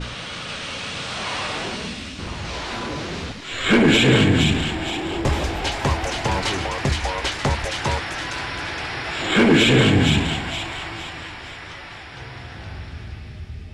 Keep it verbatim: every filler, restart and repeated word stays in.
Finish him! Finish him!